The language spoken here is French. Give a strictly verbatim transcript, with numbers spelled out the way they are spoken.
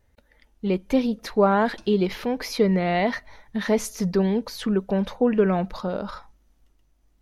Les territoires et les fonctionnaires restent donc sous le contrôle de l'empereur.